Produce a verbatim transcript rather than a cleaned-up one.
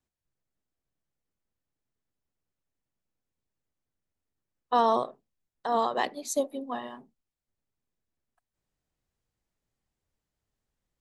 Ờ, ờ, bạn thích xem phim ngoài à?